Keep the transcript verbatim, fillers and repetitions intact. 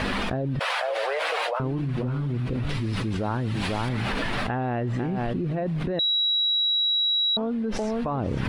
And wound round into his design, design as if he had been on the spire.